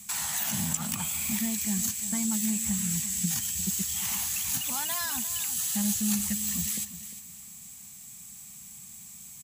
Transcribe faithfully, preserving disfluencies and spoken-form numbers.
Mag-hi ka. Tayo mag-hi ka. Wala. Para sumikat ka.